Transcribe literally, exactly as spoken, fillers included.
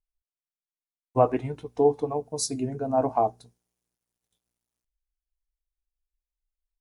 O labirinto torto não conseguiu enganar o rato.